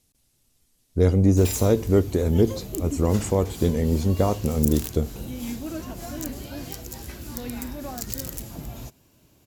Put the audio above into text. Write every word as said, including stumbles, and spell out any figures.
Während dieser Zeit wirkte er mit, als Rumford den englischen Garten anlegte.